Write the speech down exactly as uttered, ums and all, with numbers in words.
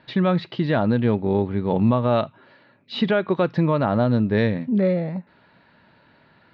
실망시키지 않으려고 그리고 엄마가 싫어할 것 같은 건 안 하는데 네.